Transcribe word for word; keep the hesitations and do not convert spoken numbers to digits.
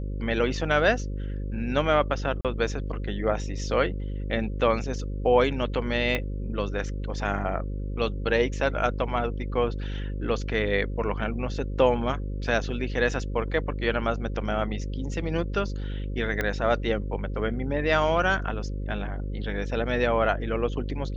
me lo hice una vez, no me va a pasar dos veces porque yo así soy. Entonces hoy no tomé los des o sea, los breaks automáticos, los que por lo general uno se toma, o sea, sus ligerezas. ¿Por qué? Porque yo nada más me tomaba mis quince minutos y regresaba a tiempo. Me tomé mi media hora a los, a la, y regresé a la media hora. Y luego los últimos